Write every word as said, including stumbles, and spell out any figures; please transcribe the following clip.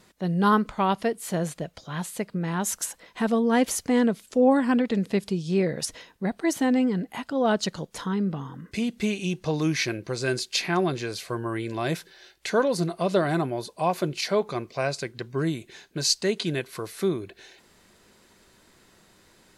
The nonprofit says that plastic masks have a lifespan of four hundred fifty years, representing an ecological time bomb. P P E pollution presents challenges for marine life. Turtles and other animals often choke on plastic debris, mistaking it for food.